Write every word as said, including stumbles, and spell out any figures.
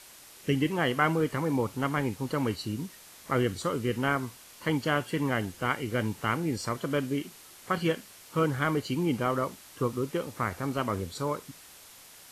Tính đến ngày ba mươi tháng mười một năm hai nghìn không trăm mười chín, Bảo hiểm xã hội Việt Nam thanh tra chuyên ngành tại gần tám nghìn sáu trăm đơn vị, phát hiện hơn hai mươi chín nghìn lao động thuộc đối tượng phải tham gia bảo hiểm xã hội.